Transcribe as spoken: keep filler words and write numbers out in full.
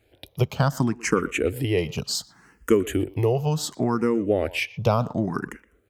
The Catholic Church of the Ages. Go to novus ordo watch dot org.